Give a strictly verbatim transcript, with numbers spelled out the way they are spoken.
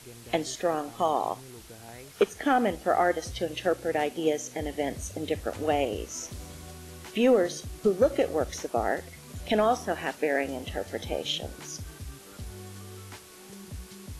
and strong call. It's common for artists to interpret ideas and events in different ways. Viewers who look at works of art can also have varying interpretations.